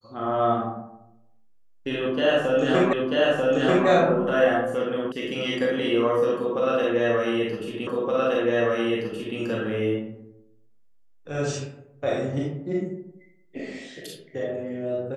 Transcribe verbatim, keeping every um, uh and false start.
हाँ। फिर वो क्या है, सर तो ने फिर हम क्या है सर ने तो फिर क्या? हमको उठाया, सर ने चेकिंग ये कर ली और सर को पता चल गया भाई ये तो चीटिंग को पता चल गया भाई ये तो चीटिंग कर रहे हैं। अच्छा भाई, क्या नहीं बात